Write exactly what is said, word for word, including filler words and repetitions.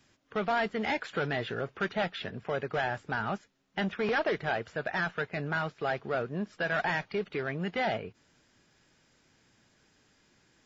provides an extra measure of protection for the grass mouse and three other types of African mouse-like rodents that are active during the day.